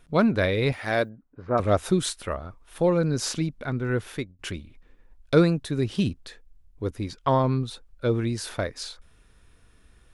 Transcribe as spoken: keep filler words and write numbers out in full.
One day had Zarathustra fallen asleep under a fig tree, owing to the heat, with his arms over his face.